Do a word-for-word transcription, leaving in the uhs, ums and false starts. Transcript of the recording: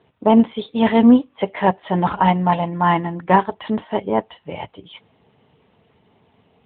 Wenn sich Ihre Miezekatze noch einmal in meinen Garten verirrt, werde ich